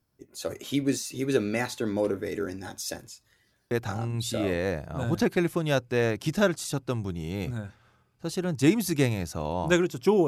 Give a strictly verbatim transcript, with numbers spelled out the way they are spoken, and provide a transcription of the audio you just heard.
So he was he was a master motivator in that sense. 당시에 um, so. 호텔 캘리포니아 때 기타를 치셨던 분이 네. 사실은 제임스 갱에서 네 그렇죠. 조